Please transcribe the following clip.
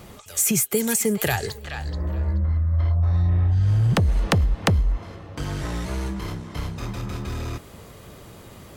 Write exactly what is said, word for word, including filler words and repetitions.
Sistema Central.